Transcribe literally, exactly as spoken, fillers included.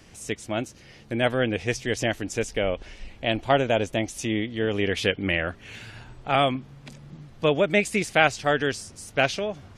six months than ever in the history of San Francisco. And part of that is thanks to your leadership, Mayor. Um, but what makes these fast chargers special